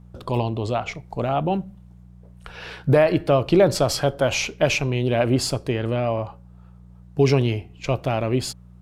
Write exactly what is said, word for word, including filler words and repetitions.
kalandozások korában. De itt a kilencszázhetes eseményre visszatérve, a pozsonyi csatára vissza,